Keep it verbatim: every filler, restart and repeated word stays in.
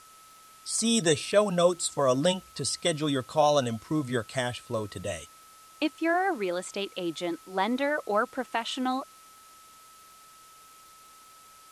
See the show notes for a link to schedule your call and improve your cash flow today. If you're a real estate agent, lender, or professional,